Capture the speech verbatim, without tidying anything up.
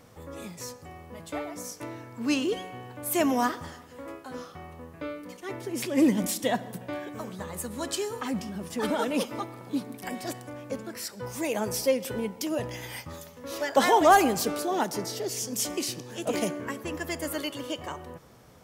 Yes. Maîtresse? Oui, c'est moi. Uh, can I please learn that step? Oh, Liza, would you? I'd love to, honey. I just, it looks so great on stage when you do it. Well, the whole always... audience applauds. It's just sensational. It okay. is. I think of it as a little hiccup.